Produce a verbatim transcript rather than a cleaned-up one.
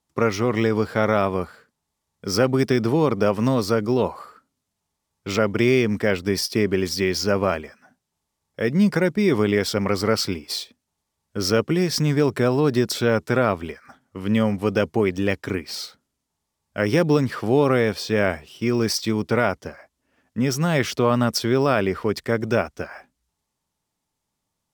в прожорливых оравах. Забытый двор давно заглох. Жабреем каждый стебель здесь завален. Одни крапивы лесом разрослись. Заплесневел колодец и отравлен, в нем водопой для крыс. А яблонь хворая вся, хилость и утрата, не знаешь, что она цвела ли хоть когда-то.